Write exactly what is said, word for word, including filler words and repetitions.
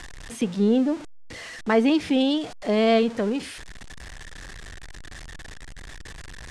seguindo. Mas enfim, é, então, enfim.